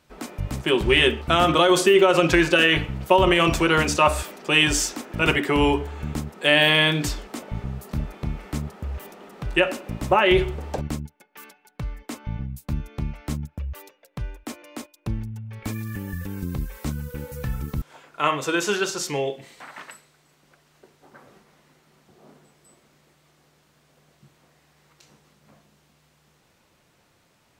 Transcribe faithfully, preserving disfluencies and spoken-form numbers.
Feels weird. Um, but I will see you guys on Tuesday. Follow me on Twitter and stuff, please. That'd be cool. And yep, bye. Um, so this is just a small...